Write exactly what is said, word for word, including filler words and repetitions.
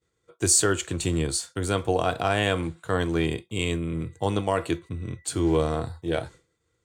this search continues. For example, I, I am currently in on the market to uh, yeah